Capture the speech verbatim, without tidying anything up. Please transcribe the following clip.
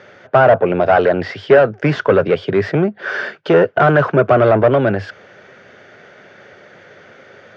Πάρα πολύ μεγάλη ανησυχία, δύσκολα διαχειρίσιμη, και αν έχουμε επαναλαμβανόμενες